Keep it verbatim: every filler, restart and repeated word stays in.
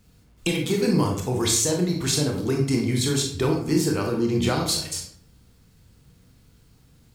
In a given month, over seventy percent of LinkedIn users don't visit other leading job sites.